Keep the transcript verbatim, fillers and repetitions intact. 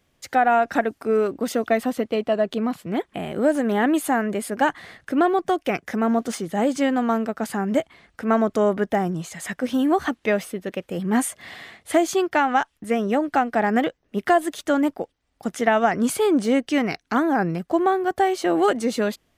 から軽くご紹介させていただきますね。えー、魚住亜美さんですが、熊本県熊本市在住の漫画家さんで、熊本を舞台にした作品を発表し続けています。最新刊は全よんかんからなる三日月と猫。こちらはにせんじゅうきゅうねんアンアン猫漫画大賞を受賞し、